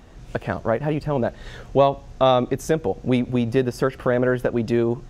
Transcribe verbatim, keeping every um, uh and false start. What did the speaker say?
account, right? How do you tell them that? Well, um, it's simple. We, we did the search parameters that we do